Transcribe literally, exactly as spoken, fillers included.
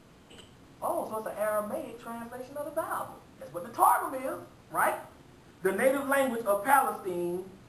Oh, so it's an Aramaic translation of the Bible. That's what the Targum is, right? The native language of Palestine